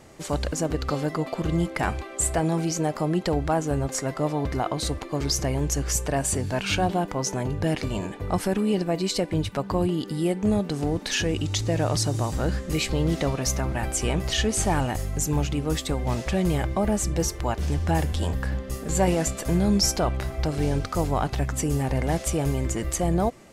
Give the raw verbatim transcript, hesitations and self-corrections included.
od zabytkowego kurnika. Stanowi znakomitą bazę noclegową dla osób korzystających z trasy Warszawa, Poznań, Berlin. Oferuje dwadzieścia pięć pokoi jedno-, dwu-, trzy- i czteroosobowych, wyśmienitą restaurację, trzy sale z możliwością łączenia oraz bezpłatny parking. Zajazd non-stop to wyjątkowo atrakcyjna relacja między ceną